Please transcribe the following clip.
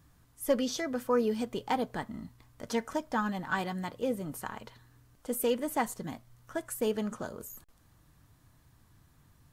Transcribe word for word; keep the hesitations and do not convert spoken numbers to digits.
So be sure before you hit the Edit button that you're clicked on an item that is inside. To save this estimate, click Save and Close.